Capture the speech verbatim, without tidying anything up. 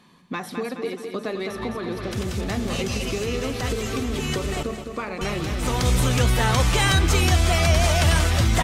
más fuertes, o tal vez como lo estás mencionando, el sitio de dedos creo que no es correcto para nadie.